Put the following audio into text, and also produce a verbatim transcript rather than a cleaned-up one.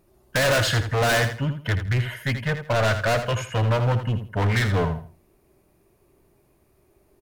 πέρασε πλάι του και μπήχθηκε παρακάτω στον ώμο του Πολύδωρου.